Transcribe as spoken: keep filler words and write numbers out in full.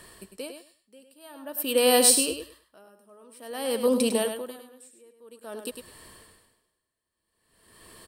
দেখে আমরা ফিরে আসি ধর্মশালায় এবং ডিনার করে আমরা শুয়ে পড়ি, কারণ কি